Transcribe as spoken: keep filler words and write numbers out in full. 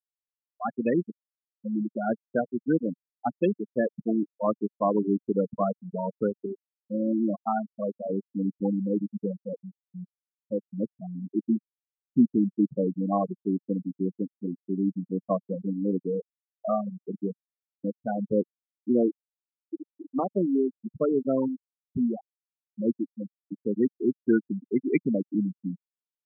lackadaisical. I mean, the guy's self-driven. I think at that point, Arthur probably could have applied some ball pressure. And, you know, hindsight, I was twenty twenty, maybe he does that next time. If he's two teams, two plays, then obviously it's going to be different for the reasons we'll talk about in a little bit. Um, but just next time. But, you know, my thing is the player zone, yeah, make it simple because it, it, sure can, it, it can make any team